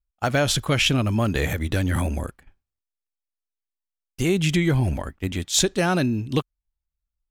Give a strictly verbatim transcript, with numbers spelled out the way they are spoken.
I've asked a question on a Monday. Have you done your homework? Did you do your homework? Did you sit down and look